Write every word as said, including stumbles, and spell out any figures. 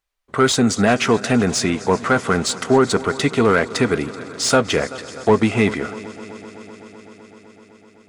A person's natural tendency or preference towards a particular activity, subject, or behavior.